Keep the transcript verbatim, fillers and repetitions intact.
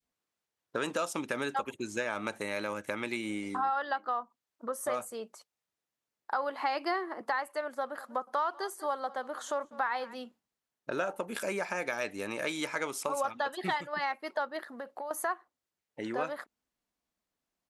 طب أنتِ أصلًا بتعملي طب الطبيخ إزاي عامةً يعني لو هتعملي هاقول لك أهو، بُص يا آه. سيدي، أول حاجة أنت عايز تعمل طبيخ بطاطس والّا طبيخ شوربة عادي؟ لأ طبيخ أي حاجة عادي، يعني أي حاجة هو بالصلصة عامةً. الطبيخ أنواع، في طبيخ بالكوسة، أيوه. طبيخ